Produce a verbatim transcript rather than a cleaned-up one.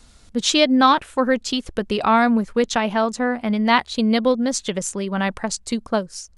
But she had naught for her teeth but the arm with which I held her, and in that she nibbled mischievously when I pressed too close.